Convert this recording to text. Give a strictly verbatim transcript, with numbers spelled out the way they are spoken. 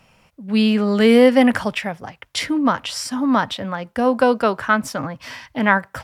We live in a culture of like too much, so much, and like go, go, go constantly. And our